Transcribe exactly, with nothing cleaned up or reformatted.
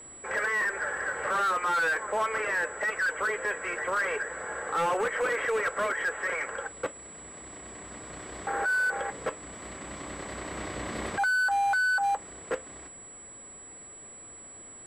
Command from uh, Columbia Tanker three fifty-three. Uh, which way should we approach the scene?